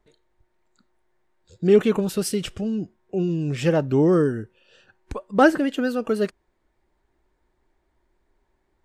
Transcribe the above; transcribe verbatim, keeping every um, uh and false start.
meio que como se fosse tipo um, um gerador. Basicamente a mesma coisa que